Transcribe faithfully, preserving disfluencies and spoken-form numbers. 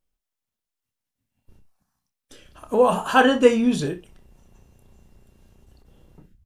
Well, how did they use it?